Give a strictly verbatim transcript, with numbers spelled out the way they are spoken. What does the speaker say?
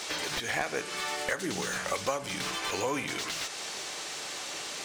to have it everywhere, above you, below you,